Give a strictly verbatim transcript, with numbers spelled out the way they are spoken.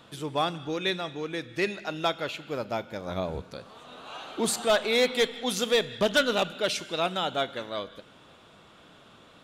जुबान बोले ना बोले, दिल अल्लाह का शुक्र अदा कर रहा होता है। उसका एक एक उज़्वे बदन रब का शुक्राना अदा कर रहा होता है।